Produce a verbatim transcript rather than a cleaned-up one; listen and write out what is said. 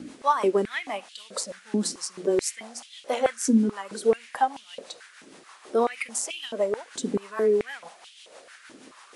Why, when I make dogs and horses and those things, the heads and the legs won't come right, though I can see how they ought to be very well.